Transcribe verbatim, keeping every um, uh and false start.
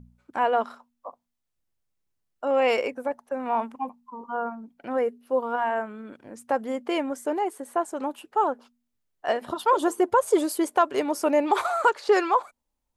Alors, ouais, exactement. Bon, pour, euh, ouais, pour euh, stabilité émotionnelle, c'est ça ce dont tu parles. Euh, franchement, je sais pas si je suis stable émotionnellement actuellement.